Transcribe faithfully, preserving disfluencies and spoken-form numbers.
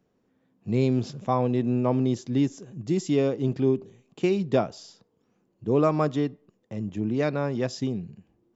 names found in the nominees' list this year include Kay Das Dollah Majid and Juliana Yasin